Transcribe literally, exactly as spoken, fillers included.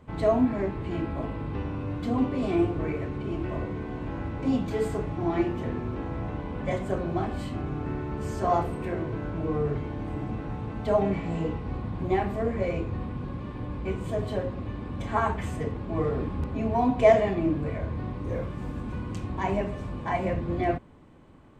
Don't hurt people. Don't be angry at people. Be disappointed. That's a much softer word. Don't hate. Never hate. It's such a toxic word. You won't get anywhere. Yeah. I have, I have never